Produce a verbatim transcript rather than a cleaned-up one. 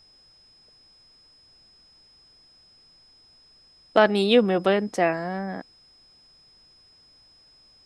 ตอนนี้อยู่เมลเบิร์นจ้า